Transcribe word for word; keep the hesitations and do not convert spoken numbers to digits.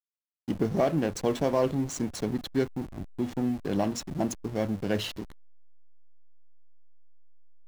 Die Behörden der Zollverwaltung sind zur Mitwirkung an Prüfungen der Landesfinanzbehörden berechtigt.